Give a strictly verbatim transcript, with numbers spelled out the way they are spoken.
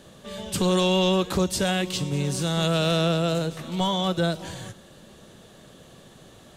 تو رو کتک میزد مادر.